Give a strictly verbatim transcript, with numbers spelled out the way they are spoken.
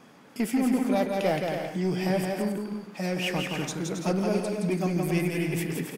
If you want to crack cat, you have to have shortcuts, because otherwise it becomes very very difficult.